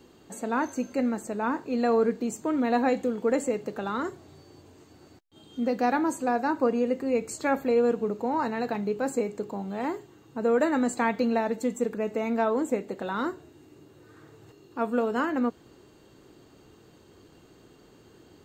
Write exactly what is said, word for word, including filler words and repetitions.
Masala, chicken masala இல்லை ஒரு teaspoon மிளகாய் தூள் கூட சேர்த்துக்கலாம். இந்த கரம் மசாலா தான் பொரியலுக்கு எக்ஸ்ட்ரா ஃப்ளேவர் கொடுக்கும், அதனால் கண்டிப்பாக சேர்த்துக்கோங்க. அதோட நம்ம ஸ்டார்டிங்கில் அரைச்சி வச்சிருக்கிற தேங்காவும் சேர்த்துக்கலாம். அவ்வளோதான். நம்ம